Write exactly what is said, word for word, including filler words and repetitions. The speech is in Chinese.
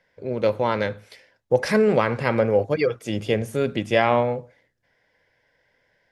物的话呢，我看完他们，我会有几天是比较